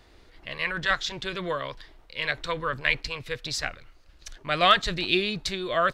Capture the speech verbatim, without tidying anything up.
and introduction to the world in October of nineteen fifty-seven. My launch of the E two R